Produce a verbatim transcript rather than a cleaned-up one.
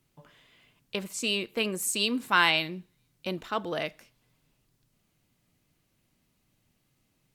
if see, things seem fine in public,